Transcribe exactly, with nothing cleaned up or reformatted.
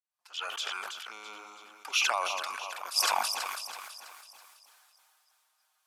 te rzeczy puszczałem tam po prostu.